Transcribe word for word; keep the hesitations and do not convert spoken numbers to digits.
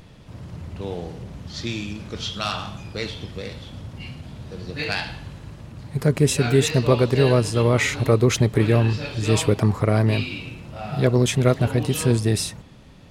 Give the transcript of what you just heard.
to see Krishna face to face. There is a fact. Итак, я сердечно благодарю вас за ваш радушный прием здесь, в этом храме. Я был очень рад находиться здесь.